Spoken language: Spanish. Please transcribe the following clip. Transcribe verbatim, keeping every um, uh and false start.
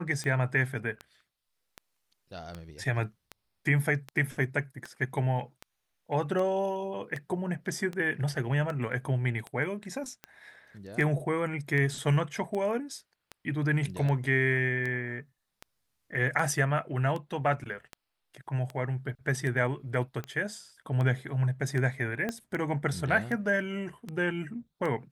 que se llama T F T. Ya, me se llama Teamfight, Teamfight Tactics, que es como otro, es como una especie de, no sé cómo llamarlo, es como un minijuego quizás, ¿Ya? que es un juego en el que son ocho jugadores y tú tenés ¿Ya? como que, eh, ah, se llama un auto battler, que es como jugar una especie de, de auto chess, como, de, como una especie de ajedrez, pero con personajes del, del juego.